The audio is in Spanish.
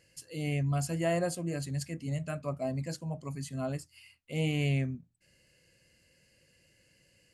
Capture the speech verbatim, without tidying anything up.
eh, más allá de las obligaciones que tienen tanto académicas como profesionales, eh,